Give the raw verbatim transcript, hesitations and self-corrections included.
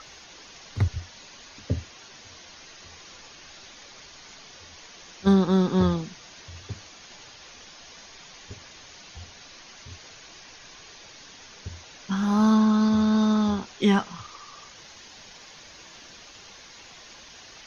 うんうんうん。ああ、いや